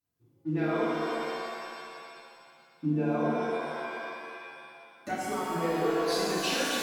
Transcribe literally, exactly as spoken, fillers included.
No. No. That's not the way it works. In the church,